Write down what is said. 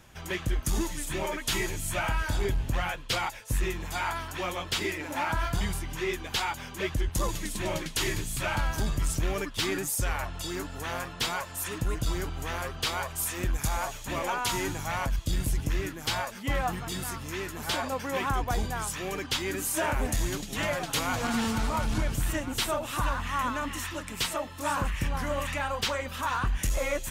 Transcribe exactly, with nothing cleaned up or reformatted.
Make the groupies wanna get inside. Whip riding by, sitting high while I'm getting high. Music hitting high, make the groupies wanna get inside. Groupies wanna get inside. Whip riding by, sit whip, whip riding by, sitting high while I'm getting high. Music hitting high, yeah. Music hitting high. I'm real high right now. Wanna get inside. Whip riding by. My whip sitting so high, and I'm just looking so fly. Girls gotta wave high.